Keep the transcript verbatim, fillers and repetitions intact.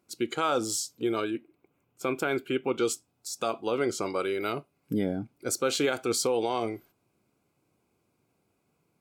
it's because, you know, you sometimes people just stop loving somebody, you know? Yeah. Especially after so long.